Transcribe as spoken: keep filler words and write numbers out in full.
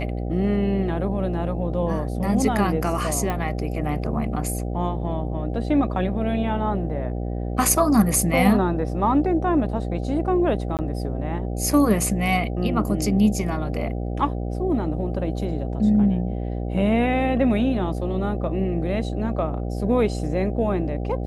うーん、なるほど、なるほど。な何時そうなん間かは走ですか。らないといけないと思います。はあはあはあ。私今カリフォルニアなんで、あ、そうなんですそうね。なんです。マウンテンタイム確かいちじかんぐらい違うんですよね。そうですね。うん今こっちうん。にじなので。あ、そうなんだ。本当だ、いちじだ、う確かに。ん。へえ、でもいいな、そのなんか、うん、グレーシ、なんか、すごい自然公園で、結